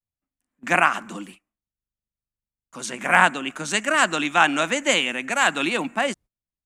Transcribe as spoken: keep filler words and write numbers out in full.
Gradoli. Cos'è Gradoli? Cos'è Gradoli? Vanno a vedere. Gradoli è un paese